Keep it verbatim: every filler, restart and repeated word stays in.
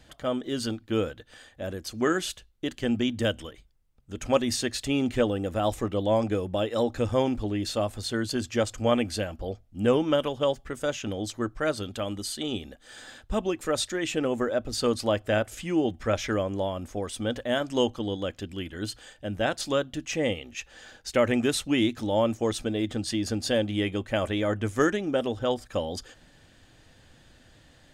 outcome isn't good. At its worst, it can be deadly. The twenty sixteen killing of Alfred Alongo by El Cajon police officers is just one example. No mental health professionals were present on the scene. Public frustration over episodes like that fueled pressure on law enforcement and local elected leaders, and that's led to change. Starting this week, law enforcement agencies in San Diego County are diverting mental health calls